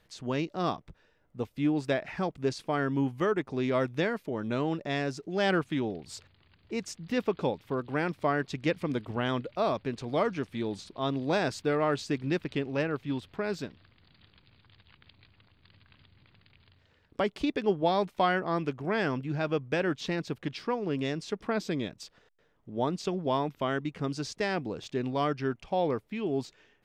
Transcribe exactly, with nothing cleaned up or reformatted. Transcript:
its way up. The fuels that help this fire move vertically are therefore known as ladder fuels. It's difficult for a ground fire to get from the ground up into larger fuels unless there are significant ladder fuels present. By keeping a wildfire on the ground, you have a better chance of controlling and suppressing it. Once a wildfire becomes established in larger, taller fuels,